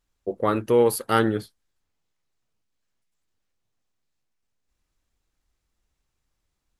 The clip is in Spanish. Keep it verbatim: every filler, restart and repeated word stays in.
¿O cuántos años?